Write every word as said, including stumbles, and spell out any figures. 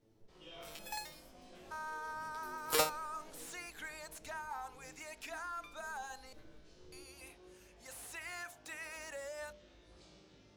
Secrets gone with your company. You sifted it.